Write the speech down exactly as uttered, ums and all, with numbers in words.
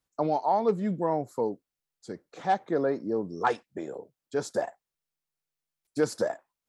I want all of you grown folk to calculate your light bill. Just that. Just that.